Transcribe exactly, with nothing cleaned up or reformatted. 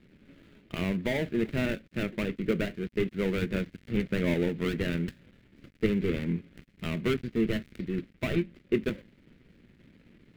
Um, Vault is kind of, kind of funny if you go back to the stage builder, it does the same thing all over again, same game. Uh, versus, I guess, to do fight, it's a